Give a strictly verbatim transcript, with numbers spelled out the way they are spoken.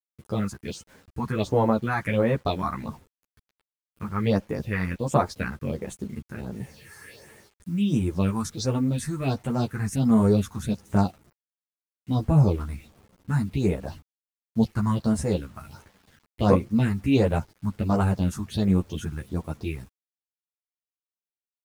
kanssa, jos potilas huomaa, että lääkäri on epävarma. Alkaa miettiä, että hei, et osaako tämä nyt oikeasti mitään. Niin. niin, vai voisiko se olla myös hyvä, että lääkäri sanoo joskus, että mä oon pahoillani, mä en tiedä, mutta mä otan selvää. Tai no. mä en tiedä, mutta mä lähetän sut sen juttusille, joka tietää.